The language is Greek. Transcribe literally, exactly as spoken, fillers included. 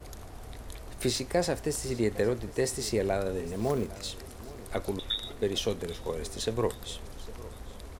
Φυσικά σε αυτές τις ιδιαιτερότητές της η Ελλάδα δεν είναι μόνη της. Ακολουθούν περισσότερες χώρες της Ευρώπης.